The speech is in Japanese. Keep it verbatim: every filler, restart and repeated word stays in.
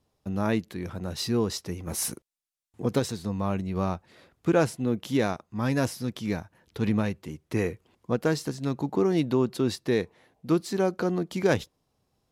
ないという話をしています。私たちの周りにはプラスの木やマイナスの木が取り巻いていて、私たちの心に同調してどちらかの木が